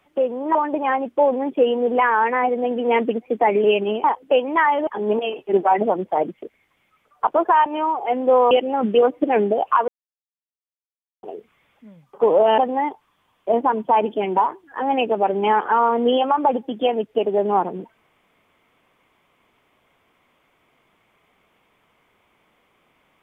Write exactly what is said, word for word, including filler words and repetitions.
പെണ്ണുകൊണ്ട് ഞാനിപ്പോ ഒന്നും ചെയ്യുന്നില്ല, ആണായിരുന്നെങ്കിൽ ഞാൻ പിടിച്ച് തള്ളിയേനെ. പെണ്ണായത് അങ്ങനെ ഒരുപാട് സംസാരിച്ചു. അപ്പൊ പറഞ്ഞു എന്തോ ഉയർന്ന ഉദ്യോഗസ്ഥനുണ്ട് അവിടെ സംസാരിക്കണ്ട അങ്ങനെയൊക്കെ പറഞ്ഞു. നിയമം പഠിപ്പിക്കാൻ നിൽക്കരുതെന്ന് പറഞ്ഞു.